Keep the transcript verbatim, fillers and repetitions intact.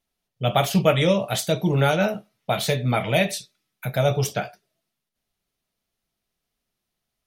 La part superior està coronada per set merlets a cada costat.